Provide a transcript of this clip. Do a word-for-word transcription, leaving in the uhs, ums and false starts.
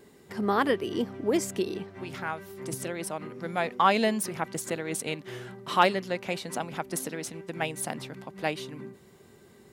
Commodity whiskey. We have distilleries on remote islands, we have distilleries in highland locations, and we have distilleries in the main centre of population.